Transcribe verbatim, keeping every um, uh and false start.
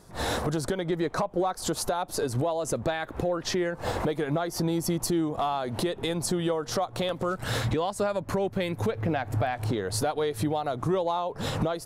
which is going to give you a couple extra steps as well as a back porch here, making it nice and easy to uh, get into your truck camper. You'll also have a propane quick connect back here, so that way if you want to grill out, nice